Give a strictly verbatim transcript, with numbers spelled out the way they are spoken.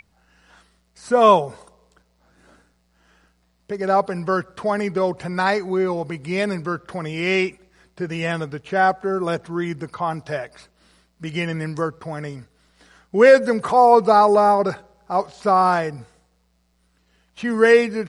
So, pick it up in verse twenty, though tonight we will begin in verse twenty-eight to the end of the chapter. Let's read the context, beginning in verse twenty. Wisdom calls out loud outside. She raises